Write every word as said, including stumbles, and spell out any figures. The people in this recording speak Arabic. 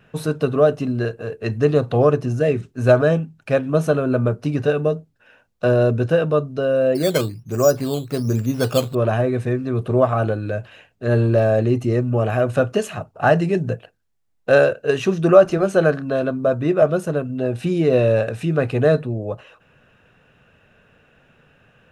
بص انت دلوقتي ال- الدنيا اتطورت ازاي. زمان كان مثلا لما بتيجي تقبض آه، بتقبض آه، يدوي. دلوقتي ممكن بالفيزا كارت ولا حاجه، فاهمني، بتروح على الاي تي ام ولا حاجه فبتسحب عادي جدا. آه، شوف دلوقتي مثلا لما بيبقى مثلا في آه، في ماكينات